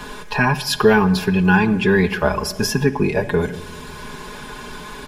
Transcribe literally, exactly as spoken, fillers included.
Taft's grounds for denying jury trial specifically echoed.